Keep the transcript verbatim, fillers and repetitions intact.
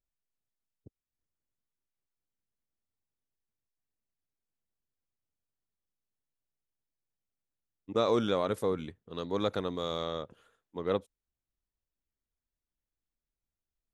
لا قول لي، لو عارفها قول لي، انا بقول لك انا ما ما جربت.